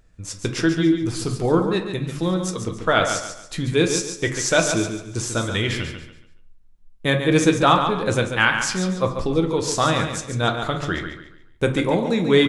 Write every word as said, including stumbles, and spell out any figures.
attribute the subordinate influence of the press to this excessive dissemination. And it is adopted as an axiom of political science in that country that the only way